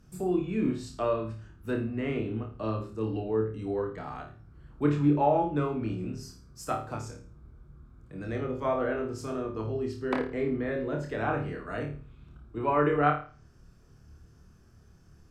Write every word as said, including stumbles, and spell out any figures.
full use of the name of the Lord your God, which we all know means stop cussing. In the name of the Father, and of the Son, and of the Holy Spirit, amen. Let's get out of here, right? We've already wrapped